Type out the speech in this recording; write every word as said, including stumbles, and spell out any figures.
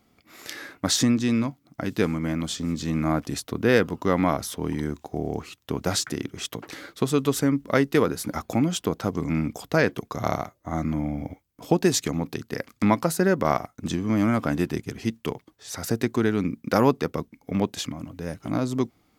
まあ、新人の相手は無名の新人のアーティストで、僕はまあそういうこうヒットを出している人、そうすると相手はですね、あこの人は多分答えとかあの方程式を持っていて、任せれば自分は世の中に出ていける、ヒットさせてくれるんだろうってやっぱ思ってしまうので、必ず僕